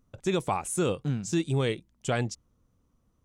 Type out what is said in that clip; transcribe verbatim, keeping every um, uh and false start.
这个发色是因为专辑